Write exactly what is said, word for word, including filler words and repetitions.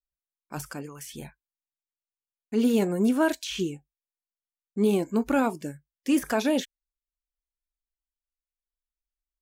— оскалилась я. «Лена, не ворчи. Нет, ну правда, ты искажаешь